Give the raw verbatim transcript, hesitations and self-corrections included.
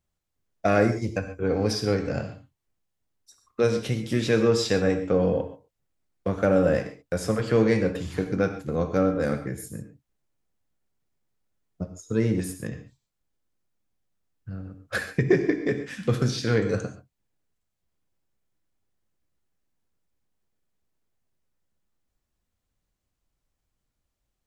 ああ、息立てる。面白いな。同じ研究者同士じゃないとわからない。その表現が的確だっていうのがわからないわけですね。あ、それいいですね。うん、面白いな。